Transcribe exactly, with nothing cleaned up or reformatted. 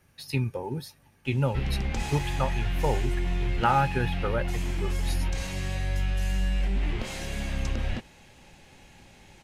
Symbols denote groups not involved in larger sporadic groups.